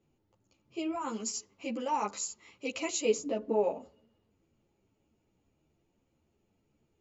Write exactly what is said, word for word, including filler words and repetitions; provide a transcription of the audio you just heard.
He runs, he blocks, he catches the ball.